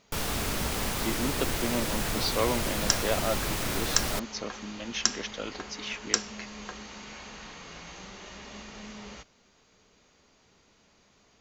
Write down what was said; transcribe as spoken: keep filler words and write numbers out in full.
Die Unterbringung und Versorgung einer derart großen Anzahl von Menschen gestaltet sich schwierig.